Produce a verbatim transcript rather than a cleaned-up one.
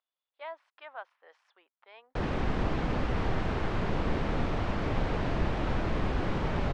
Yes, give us this sweet thing.